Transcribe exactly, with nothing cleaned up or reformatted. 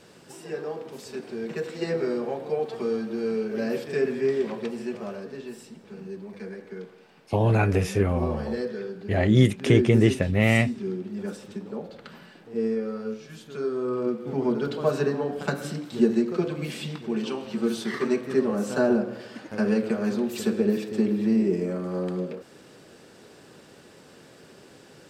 Ici à Nantes pour cette quatrième rencontre de la F T L V organisée par la D G C I P, et donc avec そうなんですよ。いや、いい経験でしたね。Et euh, juste euh, pour deux trois éléments pratiques, il y a des codes Wi-Fi pour les gens qui veulent se connecter dans la salle avec un réseau qui s'appelle F T L V et un